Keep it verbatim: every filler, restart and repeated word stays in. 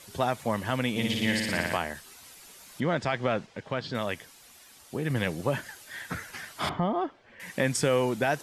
platform, how many engineers can I fire? You want to talk about a question that like, wait a minute, what? Huh? And so that's